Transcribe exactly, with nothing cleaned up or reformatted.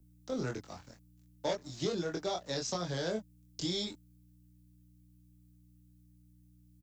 का लड़का है, और ये लड़का ऐसा है कि